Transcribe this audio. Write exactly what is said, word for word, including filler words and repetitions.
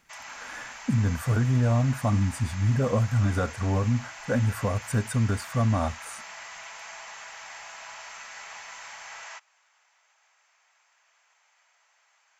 In den Folgejahren fanden sich wieder Organisatoren für eine Fortsetzung des Formats.